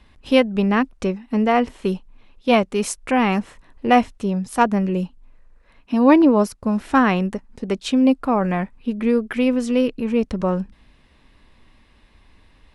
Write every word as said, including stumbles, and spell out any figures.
He had been active and healthy, yet his strength left him suddenly. And when he was confined to the chimney corner, he grew grievously irritable.